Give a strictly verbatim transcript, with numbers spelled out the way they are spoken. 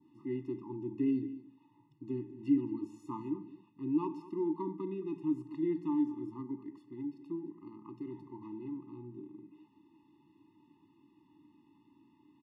created on the day the deal was signed, and not through a company that has clear ties, as Hagop explained, to uh, Ateret Kohanim and uh,